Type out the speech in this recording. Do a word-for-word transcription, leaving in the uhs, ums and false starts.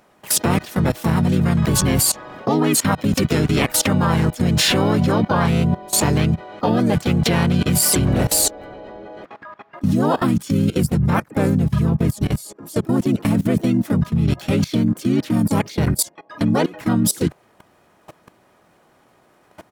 Expect from a family-run business, always happy to go the extra mile to ensure your buying, selling, or letting journey is seamless. Your I T is the backbone of your business, supporting everything from communication to transactions. And when it comes to